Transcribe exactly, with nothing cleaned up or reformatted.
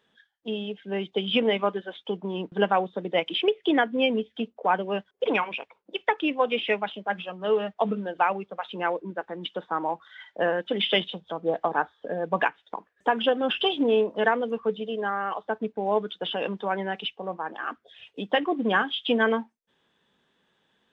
i w tej zimnej wody ze studni wlewały sobie do jakiejś miski, na dnie miski kładły pieniążek. I w takiej wodzie się właśnie także myły, obmywały i to właśnie miało im zapewnić to samo, czyli szczęście, zdrowie oraz bogactwo. Także mężczyźni rano wychodzili na ostatnie połowy, czy też ewentualnie na jakieś polowania i tego dnia ścinano